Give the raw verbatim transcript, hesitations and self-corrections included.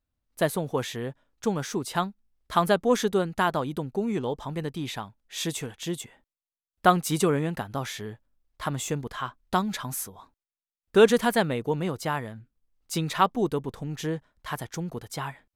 在送货时中了数枪，躺在波士顿大道一栋公寓楼旁边的地上失去了知觉。当急救人员赶到时，他们宣布他当场死亡。得知他在美国没有家人，警察不得不通知他在中国的家人。